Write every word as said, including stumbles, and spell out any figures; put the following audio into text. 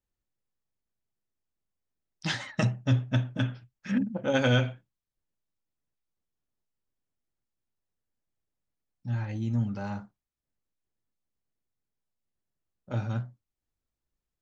Aham. Aí não dá. Aham.